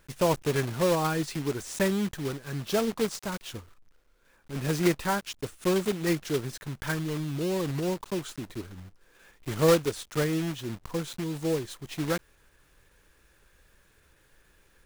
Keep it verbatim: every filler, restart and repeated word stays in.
He thought that in her eyes he would ascend to an angelical stature, and as he attached the fervent nature of his companion more and more closely to him, he heard the strange impersonal voice which he recognized.